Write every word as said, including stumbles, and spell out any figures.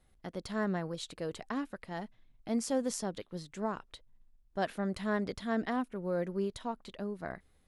At the time I wished to go to Africa, and so the subject was dropped. But from time to time afterward we talked it over,